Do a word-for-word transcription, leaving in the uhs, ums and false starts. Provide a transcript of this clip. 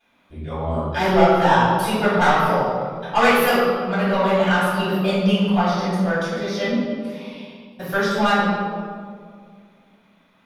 I love that, super powerful. Alright, so I'm gonna go ahead and ask you ending questions for tradition. The first one